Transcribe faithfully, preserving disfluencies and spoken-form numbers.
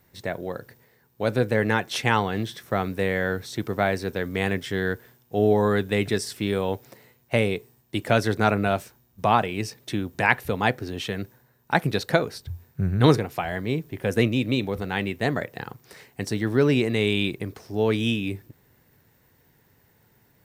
at work, whether they're not challenged from their supervisor, their manager, or they just feel, hey, because there's not enough bodies to backfill my position, I can just coast. Mm-hmm. No one's going to fire me because they need me more than I need them right now. And so you're really in a employee